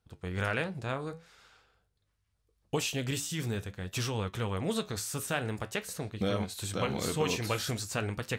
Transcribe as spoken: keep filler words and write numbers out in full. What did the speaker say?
то поиграли, да. Очень агрессивная такая, тяжелая, клевая музыка с социальным подтекстом, да, с, да, с очень вот... большим социальным подтекстом.